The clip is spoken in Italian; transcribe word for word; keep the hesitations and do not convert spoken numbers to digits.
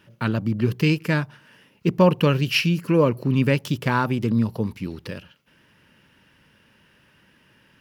alla biblioteca e porto al riciclo alcuni vecchi cavi del mio computer.